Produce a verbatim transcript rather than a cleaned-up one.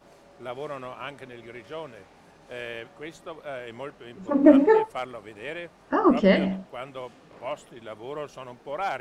lavorano anche nel Grigione. Eh, questo eh, è molto importante farlo vedere. Ah, okay. Quando posti di lavoro sono un po' rari.